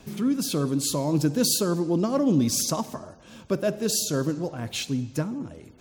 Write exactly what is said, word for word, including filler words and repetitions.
through the servant's songs that this servant will not only suffer, but that this servant will actually die.